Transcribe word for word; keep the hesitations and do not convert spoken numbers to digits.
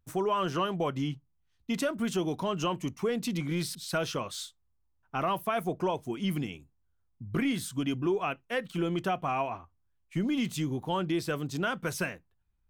follow am join body, the temperature go come jump to twenty degrees Celsius. Around five o'clock for evening, breeze go dey blow at eight kilometers per hour. Humidity go come dey seventy-nine percent.